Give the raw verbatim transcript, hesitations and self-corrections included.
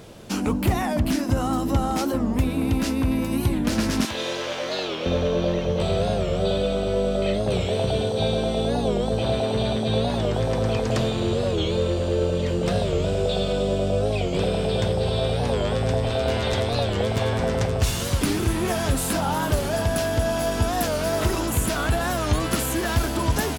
No quer que dava de mí. Y regresaré, cruzaré el desierto del